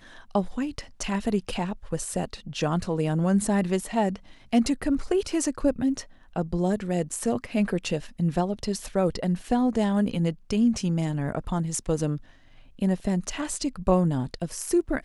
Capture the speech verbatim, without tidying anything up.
A white taffety cap was set jauntily on one side of his head, and to complete his equipment, a blood-red silk handkerchief enveloped his throat and fell down in a dainty manner upon his bosom, in a fantastic bow knot of super